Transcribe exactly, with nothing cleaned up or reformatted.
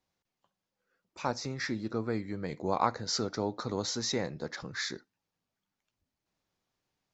帕金是一个位于美国阿肯色州克罗斯县的城市。